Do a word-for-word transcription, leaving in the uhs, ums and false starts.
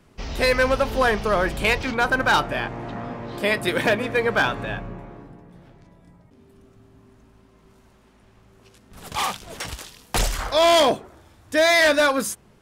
Came in with a flamethrower. Can't do nothing about that. Can't do anything about that. Oh! Damn, that was